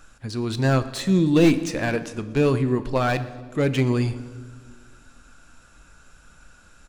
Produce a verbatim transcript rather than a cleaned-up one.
As it was now too late to add it to the bill, he replied, grudgingly,